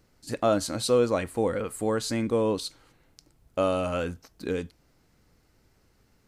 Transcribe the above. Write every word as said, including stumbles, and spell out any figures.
Uh, so, so it's like four, four singles, uh, uh